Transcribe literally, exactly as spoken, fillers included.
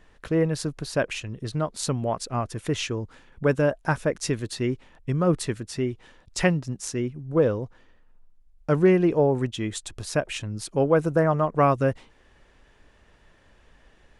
clearness of perception is not somewhat artificial, whether affectivity, emotivity, tendency, will, are really all reduced to perceptions, or whether they are not rather